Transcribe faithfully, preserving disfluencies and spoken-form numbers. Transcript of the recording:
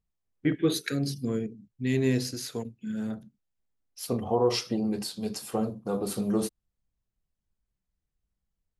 Hypo ist ganz neu. Nee, nee, es ist so ein, äh, so ein Horrorspiel mit, mit Freunden, aber so ein lustiges.